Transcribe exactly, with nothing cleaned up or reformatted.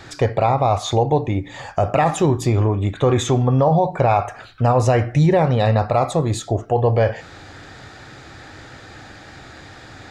práva a slobody pracujúcich ľudí, ktorí sú mnohokrát naozaj týraní aj na pracovisku v podobe